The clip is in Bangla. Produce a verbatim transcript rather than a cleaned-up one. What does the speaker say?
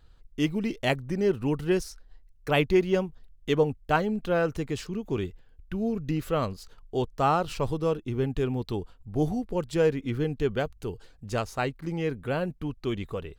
এগুলি একদিনের রোড রেস, ক্রাইটেরিয়াম এবং টাইম ট্রায়াল থেকে শুরু করে ট্যুর ডি ফ্রান্স ও তার সহোদর ইভেন্টের মতো বহু পর্যায়ের ইভেন্টে ব্যাপ্ত, যা সাইক্লিংয়ের গ্র্যান্ড ট্যুর তৈরি করে।